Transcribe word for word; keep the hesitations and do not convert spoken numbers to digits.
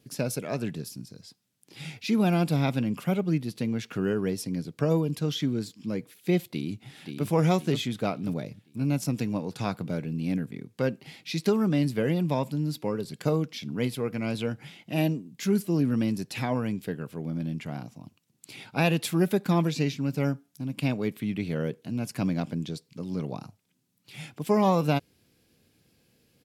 success at other distances. She went on to have an incredibly distinguished career racing as a pro until she was like fifty, before health issues got in the way. And that's something what we'll talk about in the interview. But she still remains very involved in the sport as a coach and race organizer, and truthfully remains a towering figure for women in triathlon. I had a terrific conversation with her, and I can't wait for you to hear it, and that's coming up in just a little while. Before all of that,